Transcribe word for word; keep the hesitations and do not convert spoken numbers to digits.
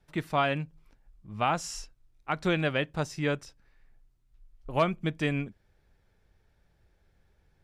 gefallen, was aktuell in der Welt passiert, räumt mit den